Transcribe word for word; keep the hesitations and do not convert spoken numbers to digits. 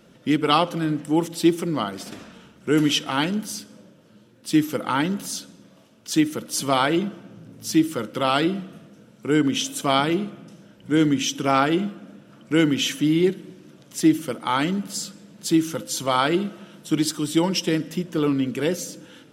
Wir beraten den Entwurf ziffernweise. Römisch eins, Ziffer eins, Ziffer zwei, Ziffer drei, Römisch zwei, Römisch drei, Römisch vier, Ziffer eins, Ziffer zwei, zur Diskussion stehen Titel und Ingress,